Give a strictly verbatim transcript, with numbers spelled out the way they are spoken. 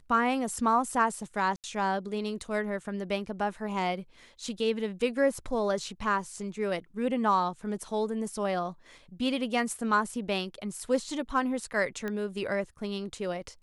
Spying a small sassafras shrub leaning toward her from the bank above her head, she gave it a vigorous pull as she passed and drew it, root and all, from its hold in the soil, beat it against the mossy bank, and swished it upon her skirt to remove the earth clinging to it.